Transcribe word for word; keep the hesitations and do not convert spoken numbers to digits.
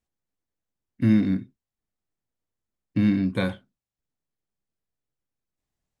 امم. امم. فاهم.